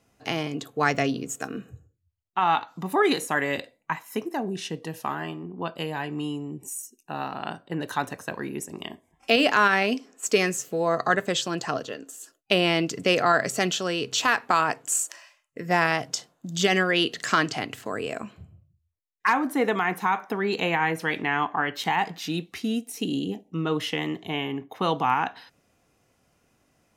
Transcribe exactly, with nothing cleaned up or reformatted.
and why they use them. Uh, before we get started, I think that we should define what A I means uh, in the context that we're using it. A I stands for artificial intelligence, and they are essentially chatbots that generate content for you. I would say that my top three A Is right now are ChatGPT, Motion, and Quillbot.